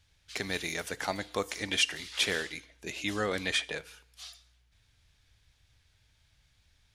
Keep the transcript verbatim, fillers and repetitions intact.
Committee of the comic book industry charity The Hero Initiative.